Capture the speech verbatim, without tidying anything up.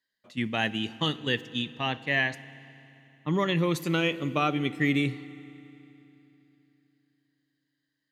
To you by the Hunt, Lift, Eat podcast. I'm running host tonight. I'm Bobby McCready.